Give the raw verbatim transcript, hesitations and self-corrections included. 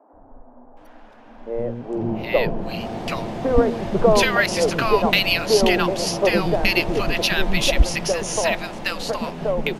Here we, Here we go. Two races to go. Two races to go. Ineos Skin Up still in it for the championship. Sixth and seventh, they'll start. It